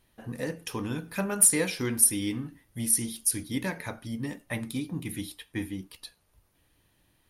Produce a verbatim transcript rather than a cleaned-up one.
Im Elbtunnel kann man sehr schön sehen, wie sich zu jeder Kabine ein Gegengewicht bewegt.